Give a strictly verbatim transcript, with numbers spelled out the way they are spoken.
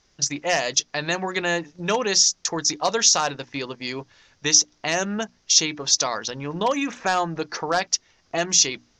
is the edge, and then we're going to notice towards the other side of the field of view this M shape of stars. And you'll know you found the correct M shape